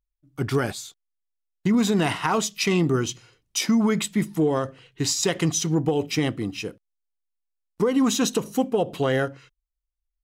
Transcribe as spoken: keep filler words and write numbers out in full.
address. He was in the House chambers two weeks before his second Super Bowl championship. Brady was just a football player